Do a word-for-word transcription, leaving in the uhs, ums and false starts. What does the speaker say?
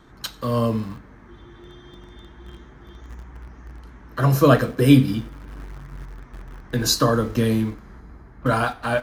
Um, I don't feel like a baby in the startup game, but I, I,